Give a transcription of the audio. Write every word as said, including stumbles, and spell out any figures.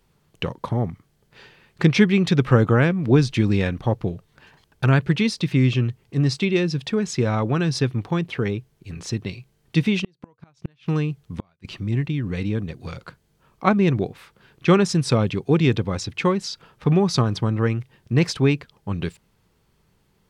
dot com. Contributing to the program was Julianne Popple, and I produced Diffusion in the studios of two S E R one oh seven point three in Sydney. Diffusion is broadcast nationally via the Community Radio Network. I'm Ian Wolfe. Join us inside your audio device of choice for more science wondering next week on Diffusion.